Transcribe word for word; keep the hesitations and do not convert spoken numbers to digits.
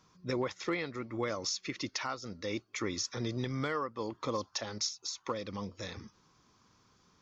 There were three hundred wells, fifty thousand date trees, and innumerable colored tents spread among them.